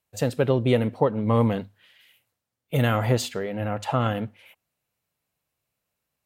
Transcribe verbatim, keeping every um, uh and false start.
sense, but it'll be an important moment in our history and in our time.